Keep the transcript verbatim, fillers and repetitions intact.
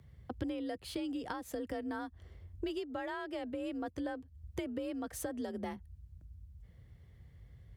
अपने लक्ष्यें गी हासल करना मिगी बड़ा गै बेमतलब ते बेमकसद लगदा ऐ।